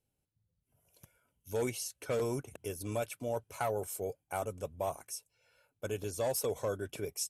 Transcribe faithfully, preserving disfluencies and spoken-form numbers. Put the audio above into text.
Voice code is much more powerful out of the box, but it is also harder to extend.